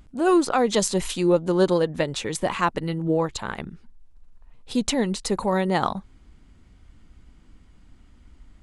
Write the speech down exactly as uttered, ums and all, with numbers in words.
Those are just a few of the little adventures that happen in wartime. He turned to Coronel.